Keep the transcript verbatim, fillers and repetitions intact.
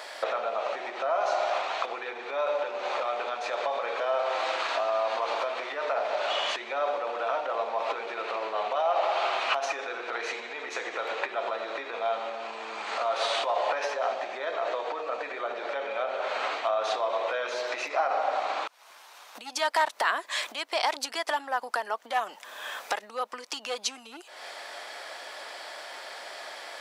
dan aktivitas, kemudian juga dengan siapa mereka uh, melakukan kegiatan, sehingga mudah-mudahan dalam waktu yang tidak terlalu lama hasil dari tracing ini bisa kita tindak lanjuti dengan uh, swab test ya antigen ataupun nanti dilanjutkan dengan uh, swab test P C R. Di Jakarta, D P R juga telah melakukan lockdown per dua puluh tiga Juni